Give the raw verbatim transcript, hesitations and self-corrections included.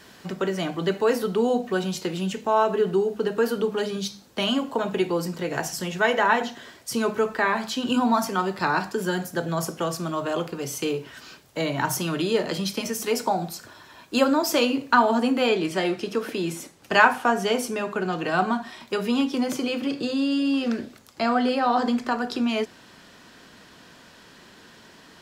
Então, por exemplo, depois do duplo a gente teve gente pobre, o duplo, depois do duplo a gente tem o Como é Perigoso Entregar Sessões de Vaidade, Senhor Procarte e Romance em Nove Cartas, antes da nossa próxima novela que vai ser é, A Senhoria, a gente tem esses três contos. E eu não sei a ordem deles, aí o que que eu fiz? Pra fazer esse meu cronograma, eu vim aqui nesse livro e eu olhei a ordem que tava aqui mesmo.